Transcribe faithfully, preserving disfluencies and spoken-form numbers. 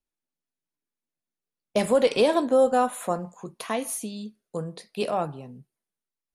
Er wurde Ehrenbürger von Kutaissi und Georgien.